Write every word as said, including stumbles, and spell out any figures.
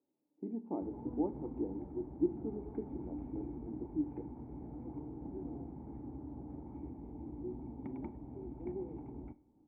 He decided to boycott games with digital restriction management in the future.